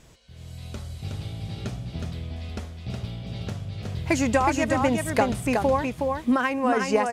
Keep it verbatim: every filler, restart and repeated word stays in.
Has your dog, Has your ever, dog been, ever skunked been skunked before? before? Mine was, Mine yes. Was